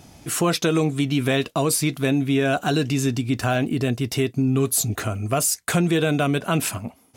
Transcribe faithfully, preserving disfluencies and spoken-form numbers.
Vorstellung, wie die Welt aussieht, wenn wir alle diese digitalen Identitäten nutzen können. Was können wir denn damit anfangen?